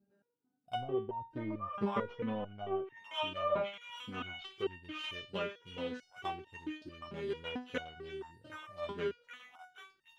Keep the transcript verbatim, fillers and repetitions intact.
I'm not a boxing professional, I'm not, you know, I don't study this shit like most dedicated to, like, the next guy, maybe, uh,